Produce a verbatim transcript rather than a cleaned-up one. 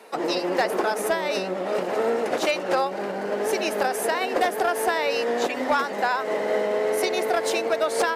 Destra sei, cento, sinistra sei, destra sei, cinquanta, sinistra cinque, dorsale.